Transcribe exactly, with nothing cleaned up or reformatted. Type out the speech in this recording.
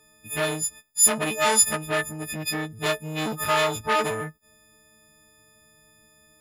Because somebody else comes back in the future that you call brother.